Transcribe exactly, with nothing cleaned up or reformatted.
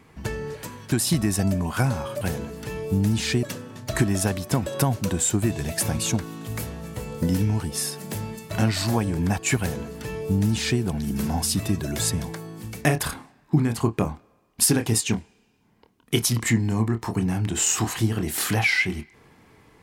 Aussi des animaux rares, nichés, que les habitants tentent de sauver de l'extinction. L'île Maurice, un joyau naturel, niché dans l'immensité de l'océan. Être ou n'être pas, c'est la question. Est-il plus noble pour une âme de souffrir les flèches et les